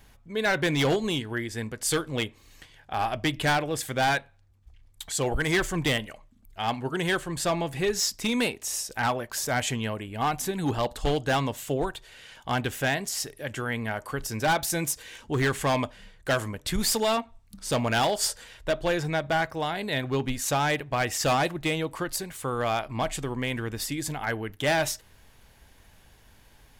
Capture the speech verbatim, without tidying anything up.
may not have been the only reason, but certainly uh, a big catalyst for that. So we're going to hear from Daniel. Um, we're going to hear from some of his teammates, Alex Sachignotti-Janssen, who helped hold down the fort on defense during uh, Critzen's absence. We'll hear from Garvin Metusala, someone else that plays in that back line, and will be side by side with Daniel Kritzen for uh, much of the remainder of the season, I would guess.